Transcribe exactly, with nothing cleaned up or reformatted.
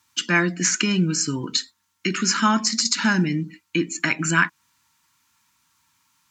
which buried the skiing resort. It was hard to determine its exact